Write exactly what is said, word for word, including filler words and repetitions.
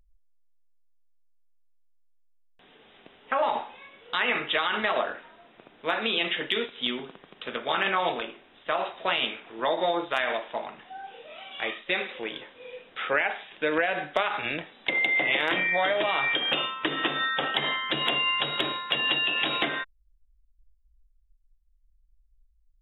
Hello, I am John Miller. Let me introduce you to the one and only self-playing robo-xylophone. I simply press the red button and voila!